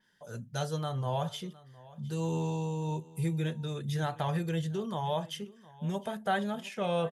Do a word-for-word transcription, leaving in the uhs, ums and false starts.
da Zona Norte do Rio Grande do, de Natal, Rio Grande do Norte, no Partage Norte Shopping.